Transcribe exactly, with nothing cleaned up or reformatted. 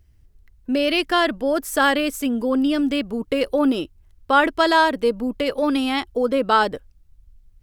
मेरे घर बहुत सारे सिंगोनियम दे बूह्टे होने पड़ पलाहार दे बूह्टे होने ऐं ओह्दे बाद